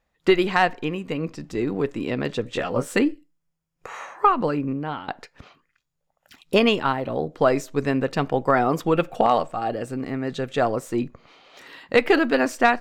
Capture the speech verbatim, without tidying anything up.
Did he have anything to do with the image of jealousy? Probably not. Any idol placed within the temple grounds would have qualified as an image of jealousy. It could have been a statue